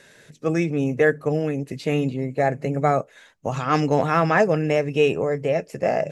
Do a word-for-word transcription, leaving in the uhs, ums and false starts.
Believe me, they're going to change you. You got to think about, well, how I'm going, how am I going to navigate or adapt to that?